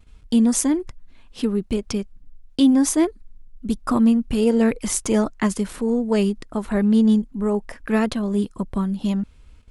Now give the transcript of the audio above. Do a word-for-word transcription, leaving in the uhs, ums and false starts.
"Innocent?" he repeated. "Innocent?" becoming paler still as the full weight of her meaning broke gradually upon him.